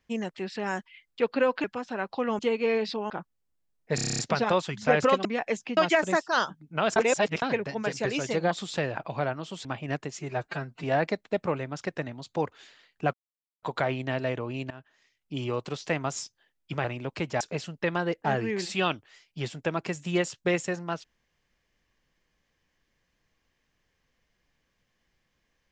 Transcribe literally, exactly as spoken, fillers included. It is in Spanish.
Imagínate, o sea, yo creo que pasará a Colombia, llegue eso acá. Es O sea, espantoso y de sabes que no pronto, es que no, ya está acá. No, es que, que lo ya empezó a comercialicen. llegar, suceda. Ojalá no suceda. Imagínate si la cantidad de, de problemas que tenemos por la cocaína, la heroína y otros temas, imaginen lo que ya es un tema de Horrible. adicción y es un tema que es diez veces más